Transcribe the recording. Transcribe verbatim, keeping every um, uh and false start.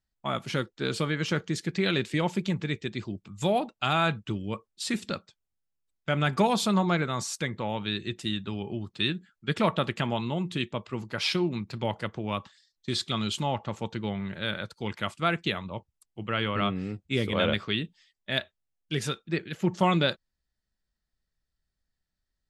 har jag försökt, så har vi försökt diskutera lite, för jag fick inte riktigt ihop. Vad är då syftet? Gasen har man redan stängt av i, i tid och otid. Det är klart att det kan vara någon typ av provokation tillbaka på att Tyskland nu snart har fått igång ett kolkraftverk igen då, och börjar göra mm, egen energi. Eh, liksom, det är fortfarande